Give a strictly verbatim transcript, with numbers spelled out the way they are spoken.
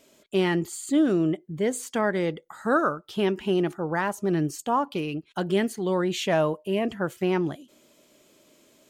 And soon this started her campaign of harassment and stalking against Lori Show and her family.